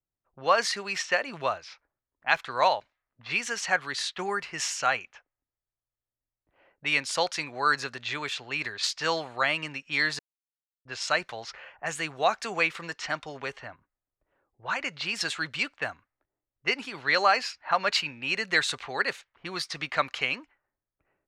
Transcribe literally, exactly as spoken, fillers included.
was who he said he was. After all, Jesus had restored his sight. The insulting words of the Jewish leaders still rang in the ears of the disciples as they walked away from the temple with him. Why did Jesus rebuke them? Didn't he realize how much he needed their support if he was to become king?